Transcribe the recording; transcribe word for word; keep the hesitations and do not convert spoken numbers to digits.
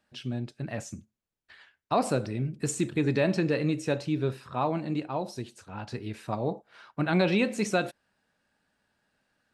Management in Essen. Außerdem ist sie Präsidentin der Initiative Frauen in die Aufsichtsrate e V und engagiert sich seit